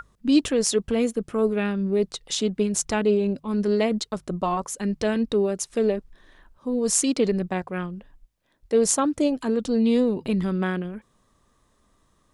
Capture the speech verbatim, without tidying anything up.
Beatrice replaced the program which she'd been studying on the ledge of the box and turned towards Philip, who was seated in the background. There was something a little new in her manner.